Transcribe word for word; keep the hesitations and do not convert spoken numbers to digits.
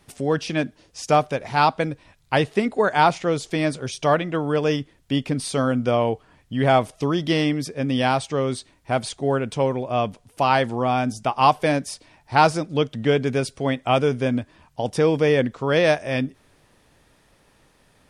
unfortunate stuff that happened. I think where Astros fans are starting to really be concerned, though, you have three games and the Astros have scored a total of five runs. The offense hasn't looked good to this point other than Altuve and Correa. And